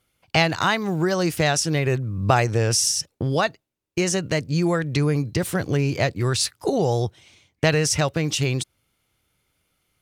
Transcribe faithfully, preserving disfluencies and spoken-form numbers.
And I'm really fascinated by this. What is it that you are doing differently at your school that is helping change?